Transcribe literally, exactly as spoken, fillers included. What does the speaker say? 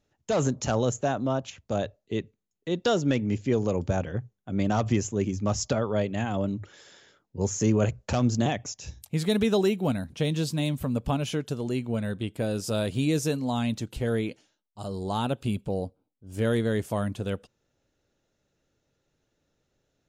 Doesn't tell us that much, but it it does make me feel a little better. I mean, obviously he's must start right now, and we'll see what comes next. He's going to be the league winner. Change his name from the Punisher to the league winner because uh, he is in line to carry a lot of people very, very far into their